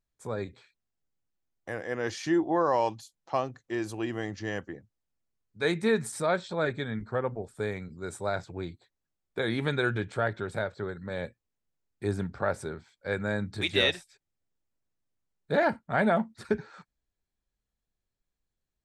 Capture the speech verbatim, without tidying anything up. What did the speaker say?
It's like in, in a shoot world, Punk is leaving champion. They did such like an incredible thing this last week that even their detractors have to admit is impressive. And then to we just did. Yeah, I know.